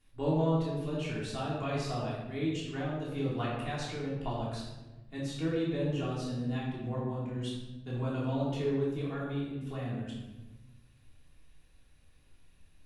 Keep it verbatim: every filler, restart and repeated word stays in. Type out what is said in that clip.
Beaumont and Fletcher, side by side, raged round the field like Castor and Pollux, and sturdy Ben Jonson enacted more wonders than when a volunteer with the army in Flanders.